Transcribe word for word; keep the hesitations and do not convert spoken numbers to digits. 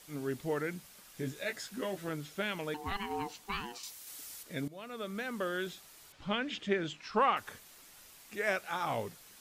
reported his ex-girlfriend's family and one of the members punched his truck. Get out.